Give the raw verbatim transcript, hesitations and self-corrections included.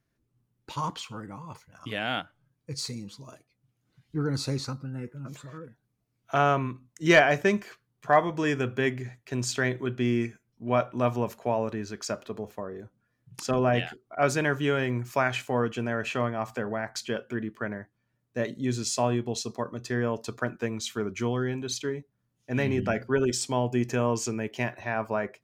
pops right off now. Yeah. It seems like. You're going to say something, Nathan. I'm sorry. Um, yeah, I think probably the big constraint would be what level of quality is acceptable for you. So like yeah. I was interviewing FlashForge and they were showing off their WaxJet three D printer that uses soluble support material to print things for the jewelry industry. And they mm-hmm. need like really small details and they can't have like